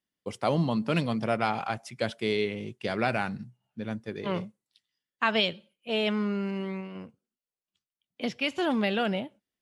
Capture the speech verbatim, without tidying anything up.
costaba un montón encontrar a, a chicas que, que hablaran delante de... Mm. A ver, eh, es que esto es un melón, ¿eh?